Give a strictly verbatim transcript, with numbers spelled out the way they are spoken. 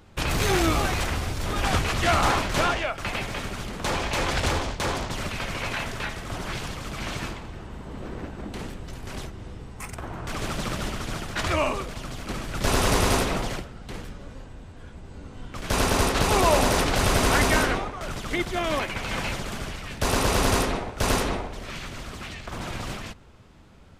Got ya! Keep going!